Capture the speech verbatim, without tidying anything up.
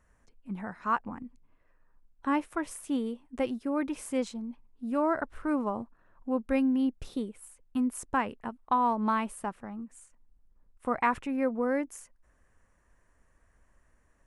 in her hot one. I foresee that your decision, your approval, will bring me peace in spite of all my sufferings. For after your words,